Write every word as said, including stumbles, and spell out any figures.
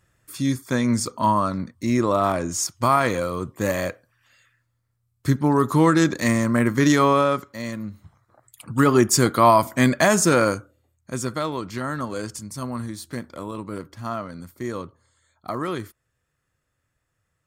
few things on Eli's bio that people recorded and made a video of and really took off. And as a as a fellow journalist and someone who spent a little bit of time in the field, I really